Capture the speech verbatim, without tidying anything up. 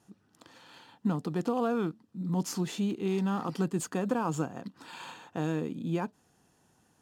No, to by to ale moc sluší i na atletické dráze. Jak